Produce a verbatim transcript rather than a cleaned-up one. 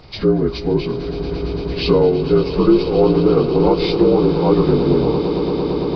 extremely explosive. So it's produced on demand. We're not storing hydrogen anymore.